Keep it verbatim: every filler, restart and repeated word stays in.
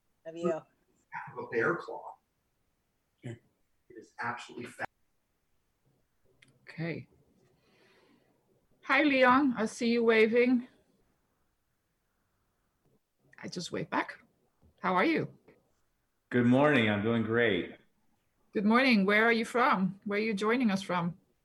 Have you? Half of a bear claw. Yeah. It is absolutely fat. Okay. Hi, Leon. I see you waving. I just wave back. How are you? Good morning. I'm doing great. Good morning. Where are you from? Where are you joining us from?